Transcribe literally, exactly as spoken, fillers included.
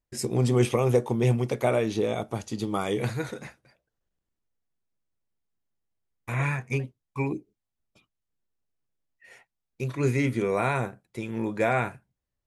Um dos meus planos é comer muita acarajé a partir de maio. Ah, inclu- inclusive lá tem um lugar.